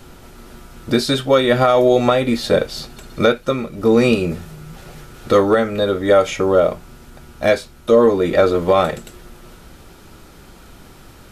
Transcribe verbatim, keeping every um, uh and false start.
This is what Yahweh Almighty says. Let them glean the remnant of Yasharel as thoroughly as a vine.